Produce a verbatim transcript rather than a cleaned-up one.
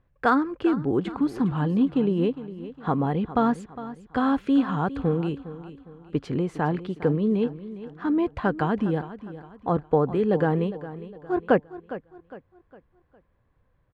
کام کے بوجھ کو سنبھالنے کے لیے ہمارے پاس کافی ہاتھ ہوں گے۔ پچھلے سال کی کمی نے ہمیں تھکا دیا اور پودے لگانے اور کٹ